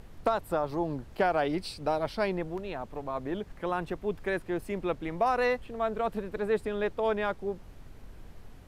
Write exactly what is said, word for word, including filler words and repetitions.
să ajung chiar aici, dar așa e nebunia probabil, că la început crezi că e o simplă plimbare și numai într-o dată te trezești în Letonia cu